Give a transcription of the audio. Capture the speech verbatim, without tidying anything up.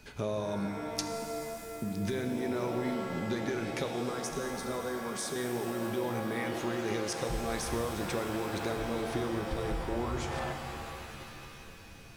Um, then, you know, we they did a couple nice things. Now they were seeing what we were doing in man free. They hit us a couple nice throws. They tried to work us down the middle of the field. We were playing quarters.